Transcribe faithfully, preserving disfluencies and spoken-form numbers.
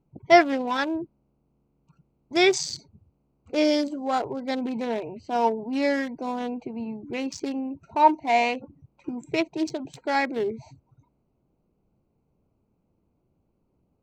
Hey everyone, this is what we're going to be doing. So we're going to be racing Pompeii to fifty subscribers.